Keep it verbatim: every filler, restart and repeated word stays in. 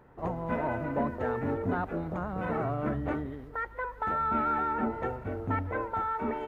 អូបងចាំស្ដាប់ហើយបាត់ដំបងបាត់ដំបង